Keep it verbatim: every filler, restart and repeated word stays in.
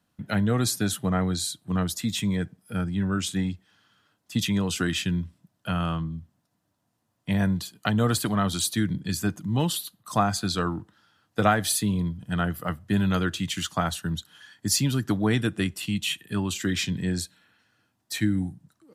I noticed this when I was when I was teaching at uh, the university, teaching illustration, um, and I noticed it when I was a student. Is that most classes are that I've seen, and I've I've been in other teachers' classrooms. It seems like the way that they teach illustration is to